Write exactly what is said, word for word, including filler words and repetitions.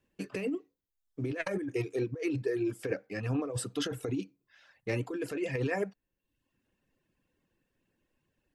التاني بيلاعب ال- ال- الباقي الد- الفرق. يعني هم لو ستاشر فريق، يعني كل فريق هيلاعب